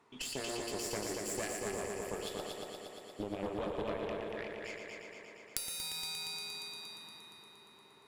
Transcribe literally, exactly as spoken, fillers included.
Each song will sound exactly like the first one, no matter what the right range.